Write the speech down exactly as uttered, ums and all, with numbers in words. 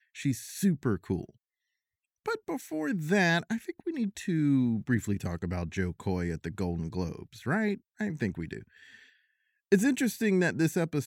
She's super cool. But before that, I think we need to briefly talk about Jo Koy at the Golden Globes, right? I think we do. It's interesting that this episode